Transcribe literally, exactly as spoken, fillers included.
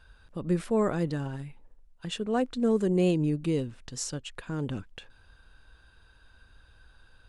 But before I die, I should like to know the name you give to such conduct.